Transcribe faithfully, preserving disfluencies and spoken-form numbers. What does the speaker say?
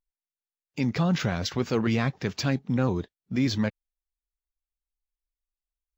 In contrast with a reactive type node, these